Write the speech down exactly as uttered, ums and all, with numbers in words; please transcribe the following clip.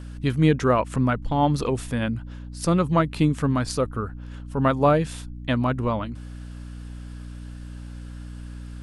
Give me a draught from thy palms, O Finn, son of my king, from my succor, for my life and my dwelling.